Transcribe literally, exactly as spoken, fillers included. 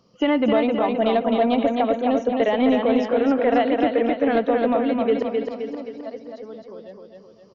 Sezione The Boring Company, la compagnia che scava tunnel sotterranei nei quali scorrono carrelli che permettono alla tua automobile di viaggiare.